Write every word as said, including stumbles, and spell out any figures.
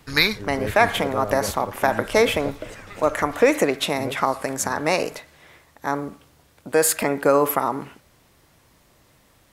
Me? Manufacturing or desktop fabrication will completely change how things are made. Um, this can go from